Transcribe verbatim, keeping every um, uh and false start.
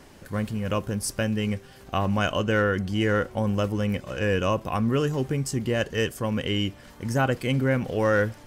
ranking it up and spending uh, my other gear on leveling it up. I'm really hoping to get it from a exotic engram or